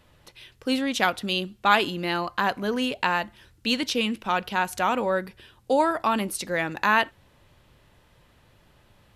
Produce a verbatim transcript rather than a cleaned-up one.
please reach out to me by email at lily at be the change podcast dot org or on Instagram at